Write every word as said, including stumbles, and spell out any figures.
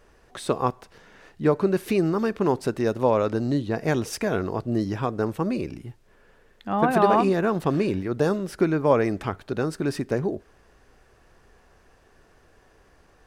Också att jag kunde finna mig på något sätt i att vara den nya älskaren och att ni hade en familj. Ja, för, för ja. det var eran familj och den skulle vara intakt och den skulle sitta ihop.